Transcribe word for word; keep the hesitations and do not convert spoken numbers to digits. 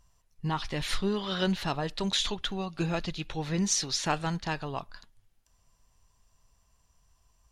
Nach der früheren Verwaltungsstruktur gehörte die Provinz zu Southern Tagalog.